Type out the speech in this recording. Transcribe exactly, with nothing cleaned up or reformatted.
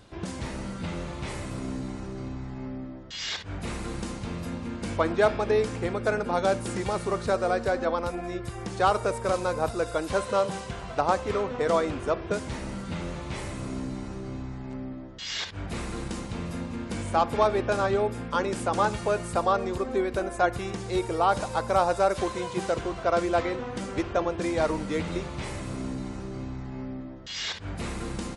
पंजाबमध्ये खेमकरण भागात सीमा सुरक्षा दलाच्या जवानांनी चार तस्करांना घातलं कंठस्नान, दहा किलो हेरोईन जप्त. सातवा वेतन आयोग आणि समान पद समान निवृत्ती वेतनसाठी एक लाख अकरा हजार कोटींची तरतूद करावी लागेल, वित्तमंत्री अरुण जेटली.